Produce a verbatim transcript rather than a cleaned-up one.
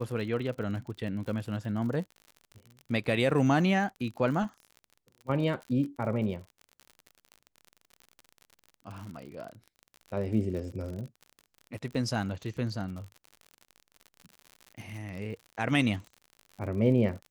sobre Georgia, pero no escuché, nunca me sonó ese nombre. Me quedaría Rumania y ¿cuál más? Rumania y Armenia. Oh my god. Está difícil eso, ¿no? Estoy pensando, estoy pensando. Eh, Armenia. Armenia.